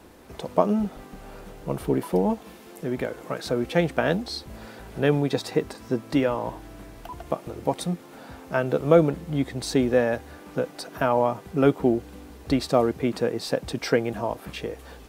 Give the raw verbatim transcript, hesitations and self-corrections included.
top button, one forty-four, there we go. Right, so we've changed bands, and then we just hit the D R button at the bottom, and at the moment you can see there that our local D-Star repeater is set to Tring in Hertfordshire.